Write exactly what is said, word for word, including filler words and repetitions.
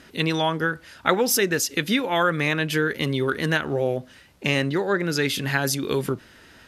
any longer. I will say this, if you are a manager and you're in that role and your organization has you over